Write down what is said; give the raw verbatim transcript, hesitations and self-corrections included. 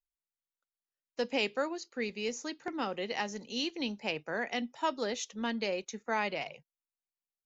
The paper was previously promoted as an evening paper and published Monday to Friday.